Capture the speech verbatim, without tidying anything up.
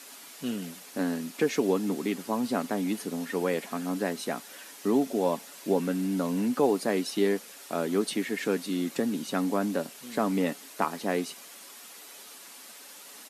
嗯嗯，这是我努力的方向。但与此同时，我也常常在想，如果我们能够在一些呃，尤其是设计真理相关的上面打下一些